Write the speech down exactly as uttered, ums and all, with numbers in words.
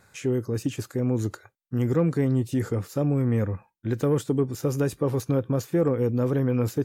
классическая музыка. Не громко и не тихо, в самую меру. Для того, чтобы создать пафосную атмосферу и одновременно с этим